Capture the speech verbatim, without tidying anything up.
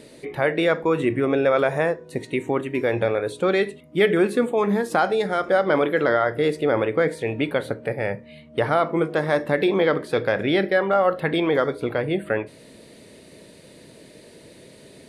Third day आपको GPU मिलने वाला है, सिक्सटी फोर जीबी का इंटरनल स्टोरेज। ये ड्यूल सिम फोन है, साथ ही यहाँ पे आप मेमोरी कार्ड लगा के इसकी मेमोरी को एक्सटेंड भी कर सकते हैं। यहाँ आपको मिलता है थर्टीन मेगापिक्सल का रियर कैमरा और थर्टीन मेगापिक्सल का ही फ्रंट।